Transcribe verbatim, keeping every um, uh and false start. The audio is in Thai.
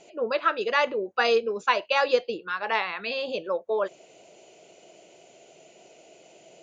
หนูไม่ทำอีกก็ได้หนูไปหนูใส่แก้วเยติมาก็ได้ไม่ให้เห็นโลโก้เลย